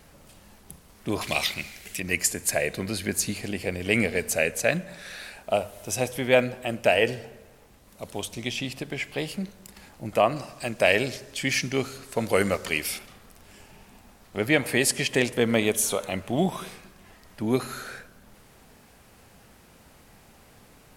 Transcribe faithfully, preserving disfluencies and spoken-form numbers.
durchmachen, die nächste Zeit. Und es wird sicherlich eine längere Zeit sein. Das heißt, wir werden einen Teil Apostelgeschichte besprechen und dann einen Teil zwischendurch vom Römerbrief. Weil wir haben festgestellt, wenn man jetzt so ein Buch durch